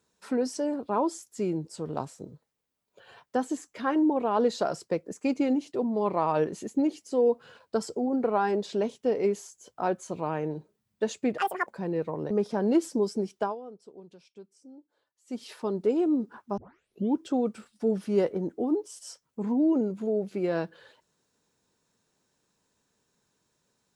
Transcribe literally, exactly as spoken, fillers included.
Flüsse rausziehen zu lassen. Das ist kein moralischer Aspekt. Es geht hier nicht um Moral. Es ist nicht so, dass unrein schlechter ist als rein. Das spielt überhaupt keine Rolle. Mechanismus nicht dauernd zu unterstützen, sich von dem, was gut tut, wo wir in uns ruhen, wo wir